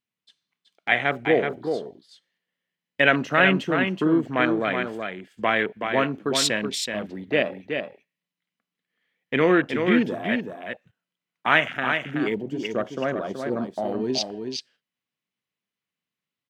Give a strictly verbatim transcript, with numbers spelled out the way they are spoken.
I have goals. I have goals. And I'm trying, and I'm to, trying improve to improve my life, my life by, by one percent every day. every day. In order to, In order do, to that, do that, I have I to be able to structure my life so that I'm always, always